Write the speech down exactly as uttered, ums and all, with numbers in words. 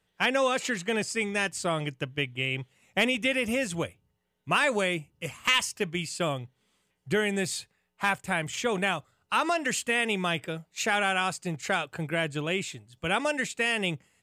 I know Usher's going to sing that song at the big game, and he did it his way. My way, it has to be sung during this halftime show. Now, I'm understanding, Micah, shout out Austin Trout, congratulations, but I'm understanding